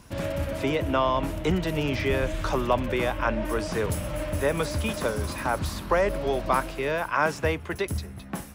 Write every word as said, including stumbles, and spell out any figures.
Vietnam, Indonesia, Colombia, and Brazil. Their mosquitoes have spread Wolbachia as they predicted.